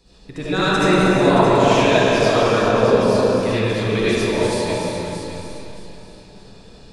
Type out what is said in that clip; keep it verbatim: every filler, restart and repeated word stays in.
It did not take long to shed